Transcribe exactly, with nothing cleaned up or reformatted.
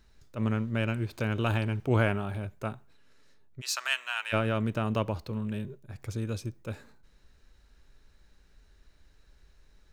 tämmöinen meidän yhteinen läheinen puheenaihe, että missä mennään ja, ja mitä on tapahtunut, niin ehkä siitä sitten